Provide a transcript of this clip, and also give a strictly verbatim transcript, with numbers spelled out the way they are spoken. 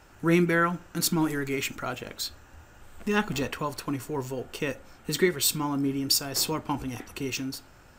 rain barrel, and small irrigation projects. The AquaJet twelve twenty-four volt kit is great for small and medium-sized solar pumping applications.